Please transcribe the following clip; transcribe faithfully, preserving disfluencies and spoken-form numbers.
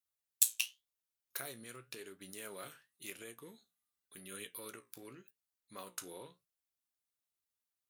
Ka imito tedo binyewa i rego onyo i odo pul ma otwo,